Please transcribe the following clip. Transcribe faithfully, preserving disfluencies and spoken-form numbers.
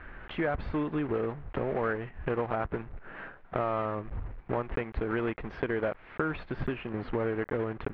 You absolutely will. Don't worry. It'll happen. Um, one thing to really consider that first decision is whether to go into